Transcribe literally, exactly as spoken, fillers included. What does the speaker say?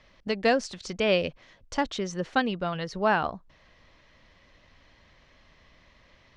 The ghost of today touches the funny bone as well.